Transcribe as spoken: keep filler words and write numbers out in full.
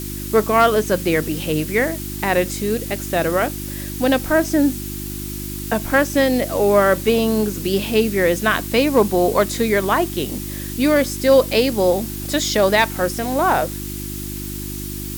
regardless of their behavior, attitude, et cetera. When a person's a person or being's behavior is not favorable or to your liking, you are still able to show that person love.